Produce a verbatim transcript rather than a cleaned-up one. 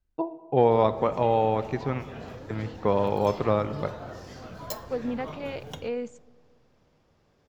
o, a cua- o aquí son en México o otro lugar? Pues mira que es